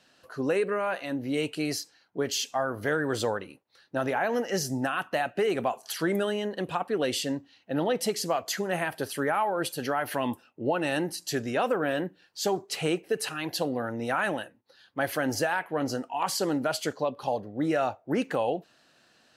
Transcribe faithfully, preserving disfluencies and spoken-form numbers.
Culebra and Vieques, which are very resorty. Now, the island is not that big, about three million in population, and it only takes about two and a half to three hours to drive from one end to the other end, so take the time to learn the island. My friend Zach runs an awesome investor club called Ria Rico.